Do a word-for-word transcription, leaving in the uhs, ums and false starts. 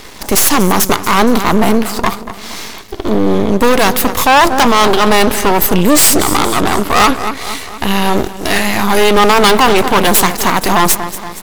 tillsammans med andra människor. Mm, både att få prata med andra människor och få lyssna med andra människor. Uh, jag har ju någon annan gång i podden sagt så här att jag har en